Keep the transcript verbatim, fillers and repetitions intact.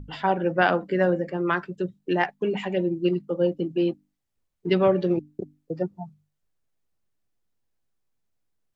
الحر بقى وكده، وإذا كان معاكي طفل لا، كل حاجة بتجيلك لغاية البيت. دي برضو من